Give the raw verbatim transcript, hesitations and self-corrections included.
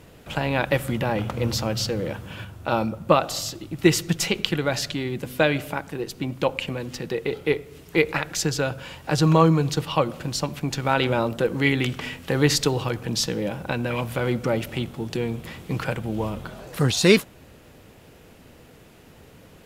playing out every day inside Syria. Um, but this particular rescue, the very fact that it's been documented, it, it, it acts as a, as a moment of hope and something to rally around, that really there is still hope in Syria and there are very brave people doing incredible work. For safe